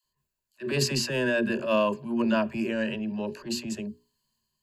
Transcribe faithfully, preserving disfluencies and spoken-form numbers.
They're basically saying that uh, we will not be airing any more preseason